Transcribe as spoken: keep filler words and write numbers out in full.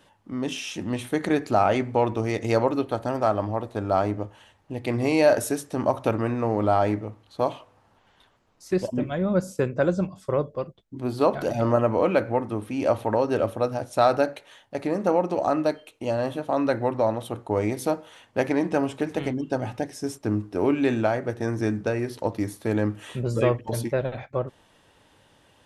مش مش فكرة لعيب برضه، هي هي برضه بتعتمد على مهارة اللعيبة، لكن هي سيستم أكتر منه لعيبة، صح؟ سيستم، يعني ايوه، بس انت لازم افراد برضو. بالظبط، يعني يعني ما أنا بقول لك برضه في أفراد، الأفراد هتساعدك، لكن أنت برضه عندك، يعني أنا شايف عندك برضه عناصر كويسة، لكن أنت مشكلتك إن مم. أنت محتاج سيستم تقول للعيبة تنزل، ده يسقط يستلم، ده بالظبط، انت يباصي. رايح برضو.